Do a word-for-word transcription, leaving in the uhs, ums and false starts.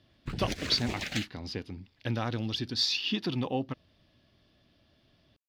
dat op zijn actief kan zetten. En daaronder zitten schitterende opera.